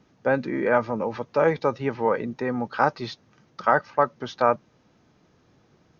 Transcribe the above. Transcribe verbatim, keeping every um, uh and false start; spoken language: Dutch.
Bent u ervan overtuigd dat hiervoor een democratisch draagvlak bestaat?